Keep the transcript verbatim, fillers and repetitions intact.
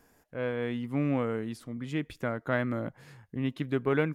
Euh, ils vont, euh, ils sont obligés. Puis tu as quand même euh, une équipe de Bologne